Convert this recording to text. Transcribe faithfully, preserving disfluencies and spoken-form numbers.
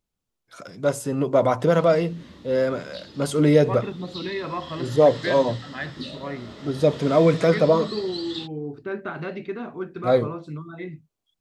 بس انه بقى بعتبرها بقى ايه، آه، مسؤوليات فترة بقى. مسؤولية بقى، خلاص انت بالظبط كبرت اه. بقى، ما عدتش صغير. بالظبط من اول انا تالتة جيت بقى. برضو في ثالثه اعدادي كده، قلت بقى ايوه. خلاص ان انا ايه،